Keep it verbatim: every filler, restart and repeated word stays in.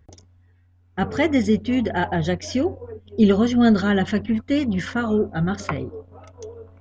Après des études à Ajaccio, il rejoindra la faculté du Faro à Marseille.